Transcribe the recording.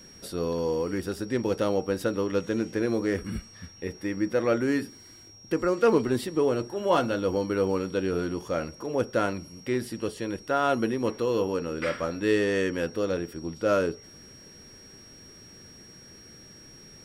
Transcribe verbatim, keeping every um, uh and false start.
So, Luis, hace tiempo que estábamos pensando, lo ten, tenemos que este, invitarlo a Luis. Te preguntamos en principio, bueno, ¿cómo andan los bomberos voluntarios de Luján? ¿Cómo están? ¿Qué situación están? Venimos todos, bueno, de la pandemia, de todas las dificultades.